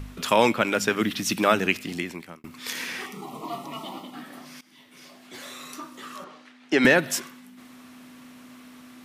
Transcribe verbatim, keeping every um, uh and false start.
vertrauen kann, dass er wirklich die Signale richtig lesen kann. Ihr merkt,